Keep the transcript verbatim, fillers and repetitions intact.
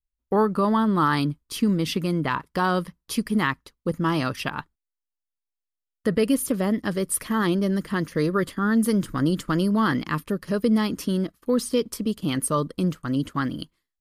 or go online to michigan dot gov to connect with MIOSHA. The biggest event of its kind in the country returns in twenty twenty-one after COVID nineteen forced it to be canceled in twenty twenty.